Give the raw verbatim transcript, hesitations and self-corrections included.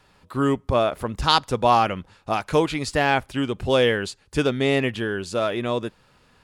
group uh, from top to bottom, uh, coaching staff through the players to the managers, uh, you know, the